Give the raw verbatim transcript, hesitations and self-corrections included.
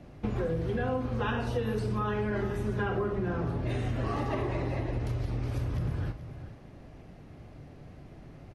You know, lashes, liner, this is not working out.